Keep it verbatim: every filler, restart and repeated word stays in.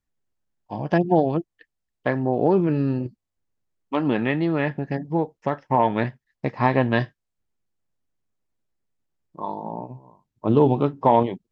อ๋อแตงโมแตงโมโอ้ยมันมันเหมือนในนี่ไหมคล้ายๆพวกฟักทองไหมคล้ายๆกันไหมอ๋ออ๋อลูกมันก็กองอยู่